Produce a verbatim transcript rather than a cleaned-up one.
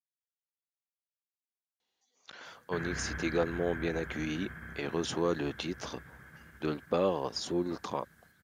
Onyx est également bien accueilli et reçoit le titre de par sous le train.